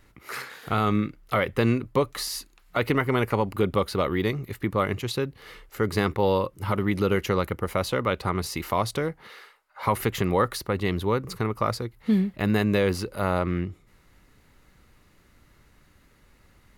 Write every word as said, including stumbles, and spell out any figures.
Um, all right, then books. I can recommend a couple of good books about reading if people are interested. For example, How to Read Literature Like a Professor by Thomas C. Foster. How Fiction Works by James Wood. It's kind of a classic. Mm-hmm. And then there's... Um,